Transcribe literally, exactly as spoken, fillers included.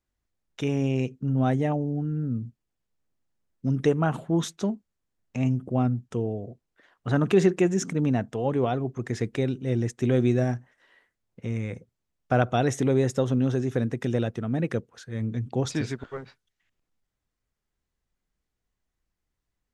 que no haya un, un tema justo en cuanto, o sea, no quiero decir que es discriminatorio o algo, porque sé que el, el estilo de vida, eh, para pagar el estilo de vida de Estados Unidos es diferente que el de Latinoamérica, pues en, en Sí, sí, costos. pues.